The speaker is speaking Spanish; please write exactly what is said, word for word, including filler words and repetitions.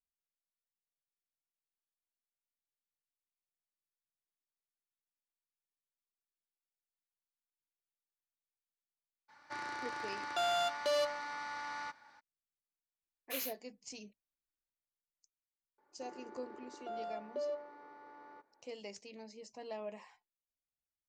Ok. O sea que sí. O sea que en conclusión llegamos que el destino sí está a la hora.